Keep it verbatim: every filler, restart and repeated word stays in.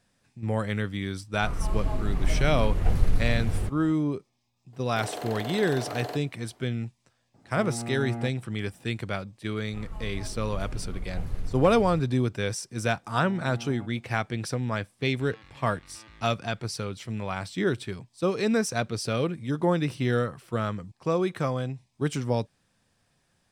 more interviews. That's what grew the show. And through the last four years, I think it's been kind of a scary thing for me to think about doing a solo episode again. So what I wanted to do with this is that I'm actually recapping some of my favorite parts of episodes from the last year or two. So in this episode, you're going to hear from Chloe Cohen, Richard Valtr,